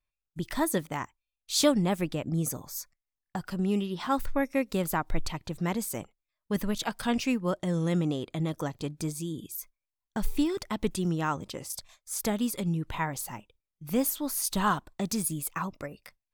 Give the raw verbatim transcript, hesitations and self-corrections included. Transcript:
Because of that, she'll never get measles. A community health worker gives out protective medicine, with which a country will eliminate a neglected disease. A field epidemiologist studies a new parasite. This will stop a disease outbreak.